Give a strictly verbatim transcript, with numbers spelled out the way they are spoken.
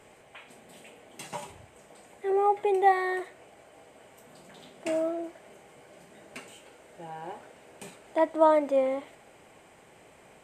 I'm open the door. The? That one there.